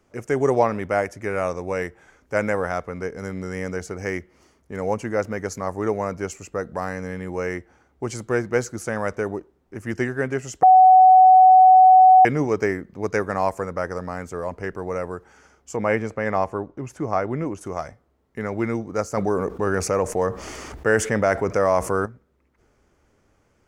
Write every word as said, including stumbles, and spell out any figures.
If they would have wanted me back to get it out of the way, that never happened. And then in the end, they said, hey, you know, why don't you guys make us an offer? We don't want to disrespect Brian in any way, which is basically saying right there, if you think you're going to disrespect, they knew what they what they were going to offer in the back of their minds or on paper or whatever. So my agents made an offer. It was too high. We knew it was too high. You know, we knew that's not what we're, we're going to settle for. Bears came back with their offer.